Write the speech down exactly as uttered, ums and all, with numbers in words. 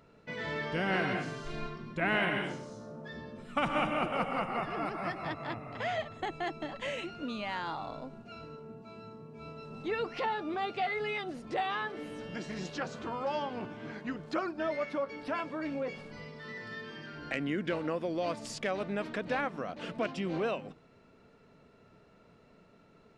Dance! Dance! Meow. You can't make aliens dance! This is just wrong! You don't know what you're tampering with! And you don't know the lost skeleton of Cadavra, but you will.